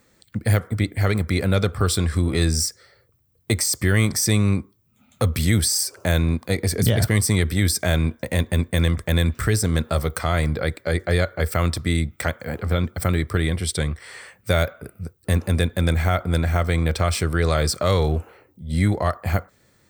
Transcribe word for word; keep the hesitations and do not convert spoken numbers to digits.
have, be, having it be another person who is experiencing abuse and yeah. experiencing abuse and, and, and, and, and imprisonment of a kind, I, I, I found to be, I found, I found to be pretty interesting that, and, and then, and then, ha, and then having Natasha realize, oh, you are, ha,